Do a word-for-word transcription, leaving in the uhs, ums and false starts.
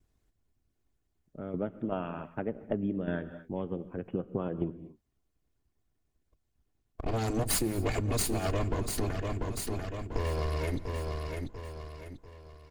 أه بسمع حاجات قديمة، يعني معظم الحاجات اللي بسمعها قديمة. انا عن نفسي بحب اسمع راب اكتر.